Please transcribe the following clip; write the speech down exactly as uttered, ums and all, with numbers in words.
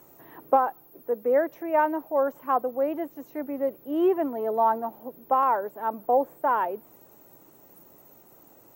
But the bare tree on the horse, how the weight is distributed evenly along the bars on both sides,